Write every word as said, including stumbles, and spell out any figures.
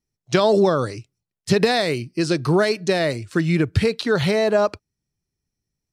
Don't worry. Today is a great day for you to pick your head up